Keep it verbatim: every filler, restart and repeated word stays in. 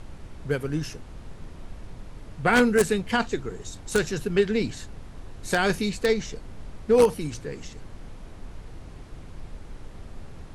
revolution. Boundaries and categories such as the Middle East, Southeast Asia, Northeast Asia,